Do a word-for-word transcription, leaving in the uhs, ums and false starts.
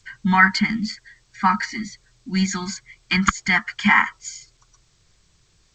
martens, foxes, weasels, and steppe cats.